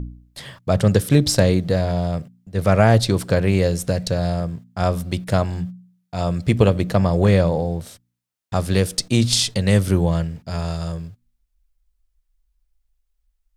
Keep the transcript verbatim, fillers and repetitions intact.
But on the flip side, uh, the variety of careers that um, have become, um, people have become aware of, have left each and everyone um,